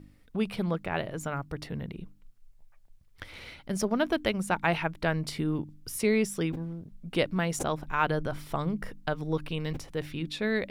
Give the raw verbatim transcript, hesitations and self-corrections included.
we can look at it as an opportunity. And so one of the things that I have done to seriously get myself out of the funk of looking into the future